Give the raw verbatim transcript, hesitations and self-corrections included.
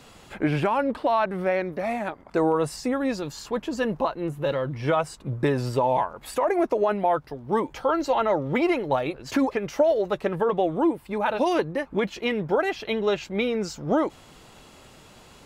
Jean-Claude Van Damme. There were a series of switches and buttons that are just bizarre. Starting with the one marked roof. Turns on a reading light. To control the convertible roof, you had a hood, which in British English means roof.